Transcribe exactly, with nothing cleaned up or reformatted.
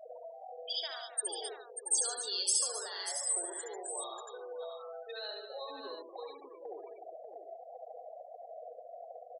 上主，求你速来扶助我，愿光荣恢复。